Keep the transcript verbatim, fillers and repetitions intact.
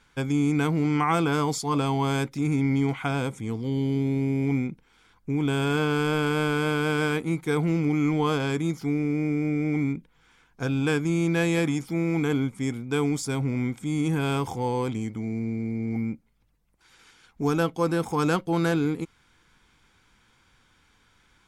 الذين هم على صلواتهم يحافظون أولئك هم الوارثون الذين يرثون الفردوس هم فيها خالدون ولقد خلقنا الإنسان